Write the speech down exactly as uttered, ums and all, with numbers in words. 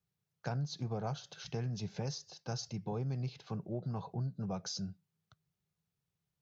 Ganz überrascht stellen sie fest, dass die Bäume nicht von oben nach unten wachsen.